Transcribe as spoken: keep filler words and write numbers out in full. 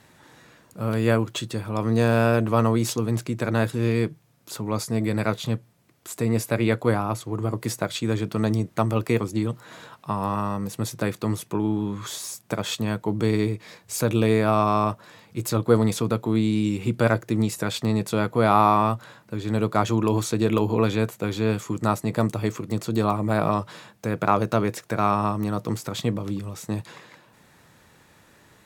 Je určitě. Hlavně dva noví slovinský trenéři jsou vlastně generačně stejně starý jako já, jsou o dva roky starší, takže to není tam velký rozdíl. A my jsme si tady v tom spolu strašně jakoby sedli a i celkově oni jsou takový hyperaktivní strašně, něco jako já, takže nedokážou dlouho sedět, dlouho ležet, takže furt nás někam tahají, furt něco děláme a to je právě ta věc, která mě na tom strašně baví vlastně.